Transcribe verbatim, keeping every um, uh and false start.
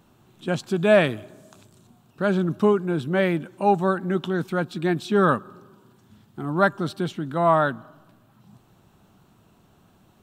Just today, President Putin has made overt nuclear threats against Europe and a reckless disregard